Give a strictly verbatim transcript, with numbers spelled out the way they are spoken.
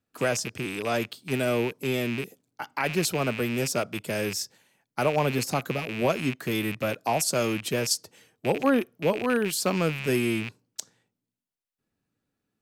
recipe, like, you know, and I, I just want to bring this up because I don't want to just talk about what you created, but also just what were what were some of the